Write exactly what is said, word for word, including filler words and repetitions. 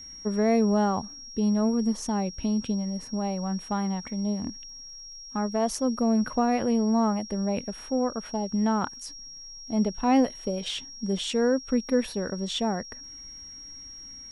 very well, being over the side painting in this way one fine afternoon, our vessel going quietly along at the rate of four or five knots, and a pilot fish, the sure precursor of a shark.